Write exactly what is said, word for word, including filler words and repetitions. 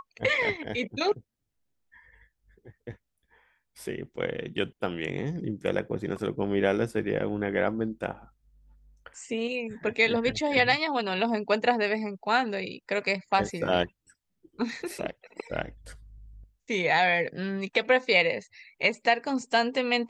¿Y tú? Sí, pues yo también, ¿eh? Limpiar la cocina solo con mirarla sería una gran ventaja. Sí, porque los bichos y arañas, bueno, los encuentras de vez en cuando y creo que es fácil, ¿no? Exacto, exacto, exacto. Sí, a ver, mm, ¿qué prefieres? ¿Estar constantemente